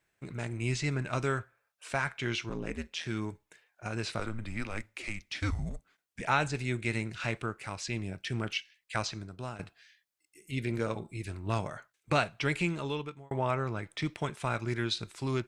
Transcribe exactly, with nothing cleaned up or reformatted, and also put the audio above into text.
magnesium and other factors related to uh, this vitamin D, like K two, the odds of you getting hypercalcemia, too much calcium in the blood, even go even lower. But drinking a little bit more water, like two point five liters of fluid